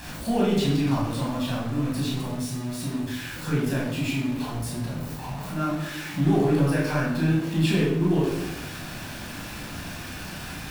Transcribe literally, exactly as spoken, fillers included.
获利前景好的状况下，我认为这些公司是可以再继续投资的。好，那你如果回头再看，就是的确，如果